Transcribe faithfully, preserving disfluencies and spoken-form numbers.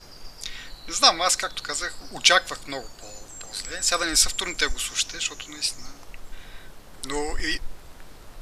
Не знам, аз както казах, очаквах много по-зле. Сега да не са вторните го слушате, защото наистина... Но и